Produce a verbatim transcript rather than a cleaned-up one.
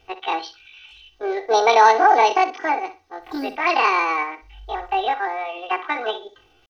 ça cache. Mais malheureusement, on n'avait pas de preuves. On ne pouvait pas la... Et on, d'ailleurs, euh, la preuve n'existe